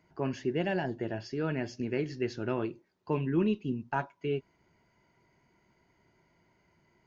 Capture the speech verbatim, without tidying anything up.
Considera l'alteració en els nivells de soroll com l'únic impacte